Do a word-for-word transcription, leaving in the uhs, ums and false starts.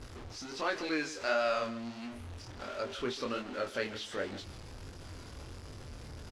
So the title is um, a twist on a, a famous phrase.